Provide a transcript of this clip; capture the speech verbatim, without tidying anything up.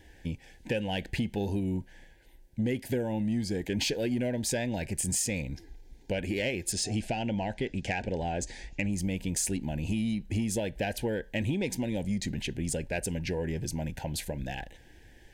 than like people who make their own music and shit. Like, you know what I'm saying? Like, it's insane. But he, hey, it's a, he found a market, he capitalized, and he's making sleep money. He he's like, that's where, and he makes money off YouTube and shit, but he's like, that's a majority of his money comes from that.